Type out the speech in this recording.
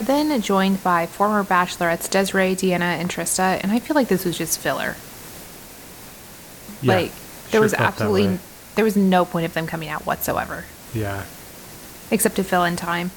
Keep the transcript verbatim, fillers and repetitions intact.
Then joined by former bachelorettes Desiree, Deanna, and Trista, and I feel like this was just filler. Yeah, like there sure was absolutely there was no point of them coming out whatsoever. Yeah. Except to fill in time.